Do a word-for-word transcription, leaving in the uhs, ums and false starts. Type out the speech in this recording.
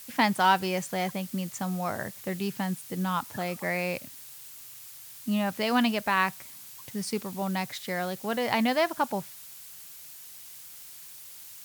Defense, obviously, I think needs some work. Their defense did not play great. You know, if they want to get back to the Super Bowl next year, like what? Is, I know they have a couple